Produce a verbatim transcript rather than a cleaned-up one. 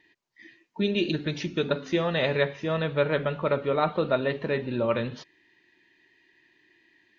Quindi il principio d'azione e reazione verrebbe ancora violato dalle lettere di Lorentz.